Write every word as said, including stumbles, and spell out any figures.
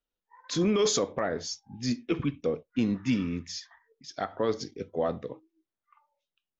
To no surprise, the equator indeed is across the Ecuador.